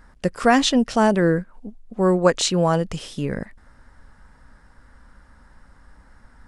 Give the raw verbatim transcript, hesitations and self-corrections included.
The crash and clatter were what she wanted to hear.